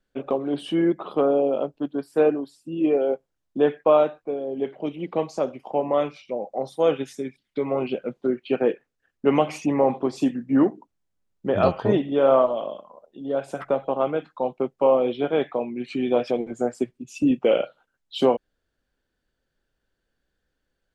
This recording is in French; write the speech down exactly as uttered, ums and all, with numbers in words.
comme le sucre, euh, un peu de sel aussi, euh, les pâtes, euh, les produits comme ça, du fromage. En, en soi, j'essaie de manger un peu, je dirais, le maximum possible bio. Mais après, D'accord. il y a, il y a certains paramètres qu'on peut pas gérer, comme l'utilisation des insecticides euh, sur